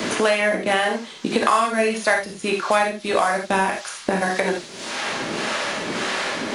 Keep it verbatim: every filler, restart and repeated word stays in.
layer again, you can already start to see quite a few artifacts that are going to